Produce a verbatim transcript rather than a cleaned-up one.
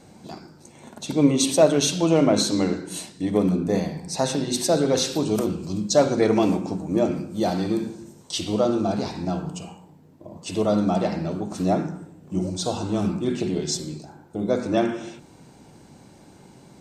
지금 이 십사 절 십오 절 말씀을 읽었는데 사실 이 십사 절과 십오 절은 문자 그대로만 놓고 보면 이 안에는 기도라는 말이 안 나오죠. 어, 기도라는 말이 안 나오고 그냥 용서하면 이렇게 되어 있습니다. 그러니까 그냥